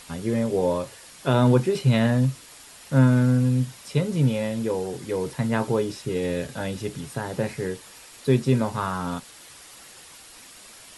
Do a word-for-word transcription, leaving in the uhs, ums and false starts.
啊，因为我，嗯、我之前，嗯，前几年有有参加过一些，嗯、一些比赛，但是最近的话，